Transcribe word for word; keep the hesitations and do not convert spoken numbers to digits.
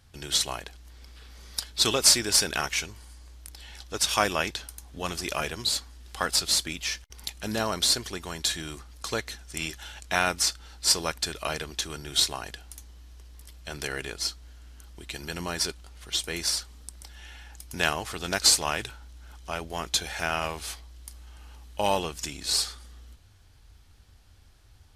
a new slide. So let's see this in action. Let's highlight one of the items, parts of speech, and now I'm simply going to click the Adds Selected Item to a New Slide. And there it is. We can minimize it for space. Now for the next slide, I want to have all of these